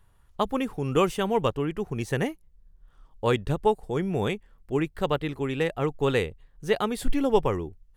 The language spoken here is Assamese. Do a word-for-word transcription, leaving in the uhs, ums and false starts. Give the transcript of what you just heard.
আপুনি সুন্দৰশ্যামৰ বাতৰিটো শুনিছেনে? অধ্যাপক সৌম্যই পৰীক্ষা বাতিল কৰিলে আৰু ক'লে যে আমি ছুটী ল'ব পাৰোঁ!